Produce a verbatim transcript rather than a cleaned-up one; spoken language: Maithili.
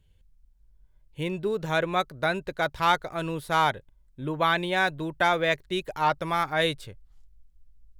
हिन्दू धर्मक दन्तकथाक अनुसार, लुवानिया दूटा व्यक्तिक आत्मा अछि।